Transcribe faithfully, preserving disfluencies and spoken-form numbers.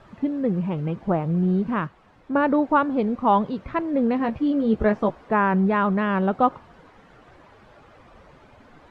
ขึ้นหนึ่งแห่งในแขวงนี้ค่ะมาดูความเห็นของอีกท่านหนึ่งนะคะที่มีประสบการณ์ยาวนานแล้วก็